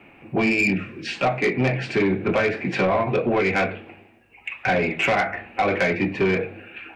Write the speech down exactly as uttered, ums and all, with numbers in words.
we've stuck it next to the bass guitar that already had a track allocated to it,